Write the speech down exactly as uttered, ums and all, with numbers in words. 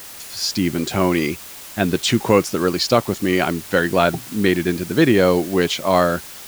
Steve and Tony. And the two quotes that really stuck with me, I'm very glad made it into the video, which are,